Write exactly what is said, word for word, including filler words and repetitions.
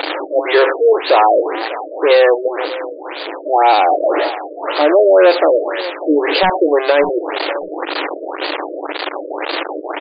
your foresight in, uh, I don't know where that's from. He was captain in ninety.